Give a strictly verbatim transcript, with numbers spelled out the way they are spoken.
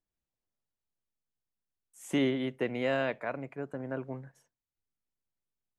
Sí, y tenía carne, creo también algunas.